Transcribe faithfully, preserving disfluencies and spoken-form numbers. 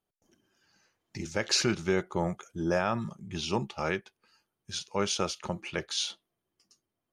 Die Wechselwirkung Lärm-Gesundheit ist äußerst komplex.